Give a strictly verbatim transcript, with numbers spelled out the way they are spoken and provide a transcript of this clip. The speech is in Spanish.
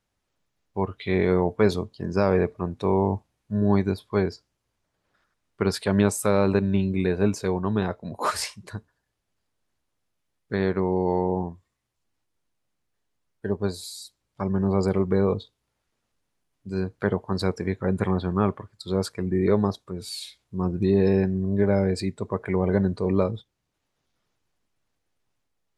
porque, o pues, o quién sabe, de pronto muy después. Pero es que a mí hasta el en inglés el C uno me da como cosita. Pero, pero pues, al menos hacer el B dos. De- pero con certificado internacional, porque tú sabes que el de idiomas, pues, más bien gravecito para que lo valgan en todos lados.